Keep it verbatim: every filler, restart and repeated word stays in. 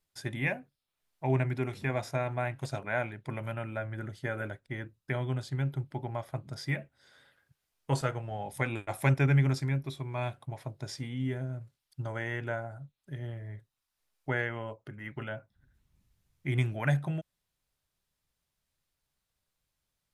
¿Sería? ¿O una mitología basada más en cosas reales? Por lo menos la mitología de las que tengo conocimiento, un poco más fantasía. O sea, como fue las fuentes de mi conocimiento son más como fantasía, novelas, eh, juegos, películas. Y ninguna es como